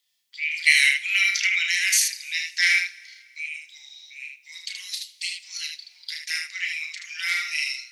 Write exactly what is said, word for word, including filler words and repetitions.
como que de alguna otra manera se conecta como con otros tipos de cubo que están por en otros lados.